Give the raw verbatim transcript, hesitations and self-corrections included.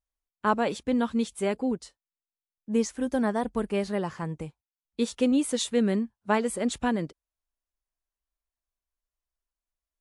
Aber ich bin noch nicht sehr gut. Disfruto nadar porque es relajante. Ich genieße Schwimmen, weil es entspannend ist.